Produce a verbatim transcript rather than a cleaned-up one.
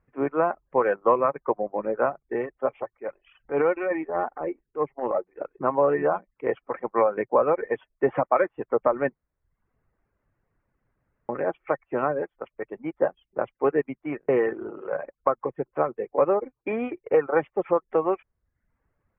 sustituirla por el dólar como moneda de transacciones. Pero en realidad hay dos modalidades. Una modalidad que es, por ejemplo, la de Ecuador, es desaparece totalmente. Monedas fraccionales, las pequeñitas, las puede emitir el Banco Central de Ecuador y el resto son todos